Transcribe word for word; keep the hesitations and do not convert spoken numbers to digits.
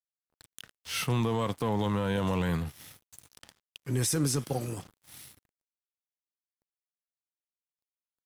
שום דבר טוב לא מאיים עלינו. אני אעשה מזה פרומו.